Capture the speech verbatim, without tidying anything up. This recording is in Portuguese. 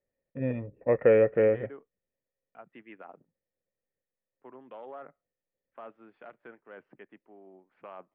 Hum, ok, ok, ok. Dinheiro, atividade. Por um dólar fazes Arts and Crafts, que é tipo, sei lá,